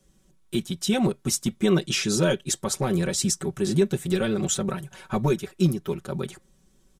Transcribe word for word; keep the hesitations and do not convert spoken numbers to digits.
Эти темы постепенно исчезают из послания российского президента Федеральному собранию. Об этих и не только об этих